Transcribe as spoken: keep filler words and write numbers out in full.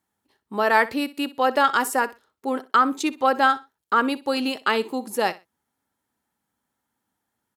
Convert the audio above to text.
मराठी ती पदां आसात पूण आमची पदां आमी पयलीं आयकूंक जाय.